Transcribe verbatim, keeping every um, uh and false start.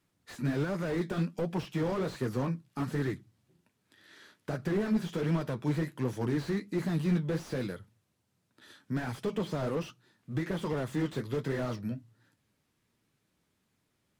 Στην Ελλάδα ήταν, όπως και όλα σχεδόν, ανθυρή. Τα τρία μυθιστορήματα που είχε κυκλοφορήσει είχαν γίνει best seller. Με αυτό το θάρρος μπήκα στο γραφείο της εκδότριάς μου,